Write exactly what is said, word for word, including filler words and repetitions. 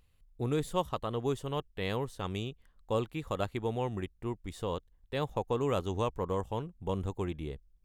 ঊনৈশ শ সাতানব্বৈ চনত তেওঁৰ স্বামী কল্কি সদাশিৱমৰ মৃত্যুৰ পিছত তেওঁ সকলো ৰাজহুৱা প্ৰদৰ্শন বন্ধ কৰি দিয়ে।